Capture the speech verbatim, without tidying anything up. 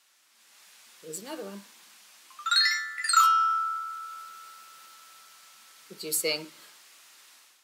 Here's another one. Could you sing